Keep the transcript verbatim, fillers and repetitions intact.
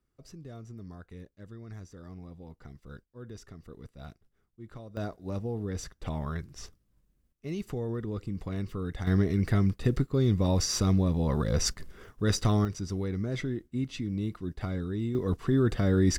Ups and downs in the market, everyone has their own level of comfort or discomfort with that. We call that level risk tolerance. Any forward-looking plan for retirement income typically involves some level of risk. Risk tolerance is a way to measure each unique retiree or pre-retiree's